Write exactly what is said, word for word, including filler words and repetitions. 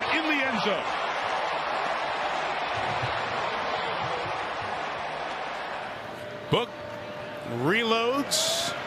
in the end zone. Book reloads.